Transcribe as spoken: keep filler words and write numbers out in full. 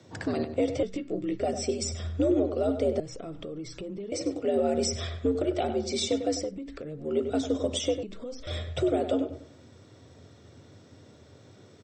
თქმენ ერთ-ერთი პუბლიკაციის ნუ მოკლავ დედას ავტორის გენდერის მკვლევარის ნუკრი ტაბიძის შეფასებით კრებული პასუხობს შეკითხვას თუ რატომ